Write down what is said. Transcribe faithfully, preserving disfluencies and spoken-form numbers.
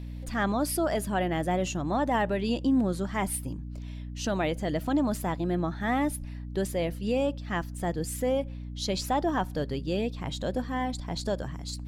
تماس و اظهار نظر شما درباره این موضوع هستیم. شماره تلفن مستقیم ما هست دو صفر یک هفت صفر سه شش هفت یک هشت هشت هشت هشت.